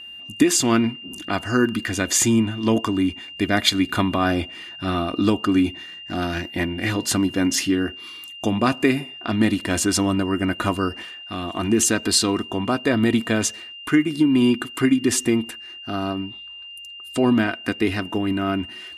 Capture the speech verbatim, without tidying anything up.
This one I've heard because I've seen locally. They've actually come by uh, locally uh, and held some events here. Combate Americas is the one that we're going to cover uh, on this episode. Combate Americas, pretty unique, pretty distinct um, format that they have going on.